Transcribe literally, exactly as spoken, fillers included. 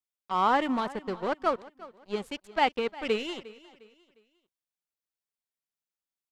ஆறு மாசத்து work out, என் six pack எப்படி?